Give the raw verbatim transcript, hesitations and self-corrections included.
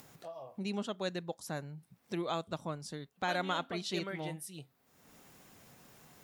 Oo. Hindi mo siya pwede buksan throughout the concert para ma-appreciate mo. Emergency.